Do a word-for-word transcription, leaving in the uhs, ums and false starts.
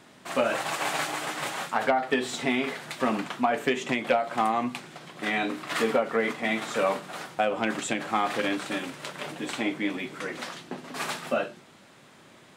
but I got this tank from my fish tank dot com, and they've got great tanks, so I have one hundred percent confidence in this tank being leak free. But